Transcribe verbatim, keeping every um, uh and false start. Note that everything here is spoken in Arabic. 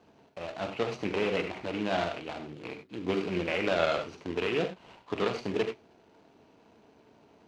آآ أنا كنت باروح إسكندرية لإن إحنا لينا يعني جزء من العيلة في إسكندرية، كنت باروح إسكندرية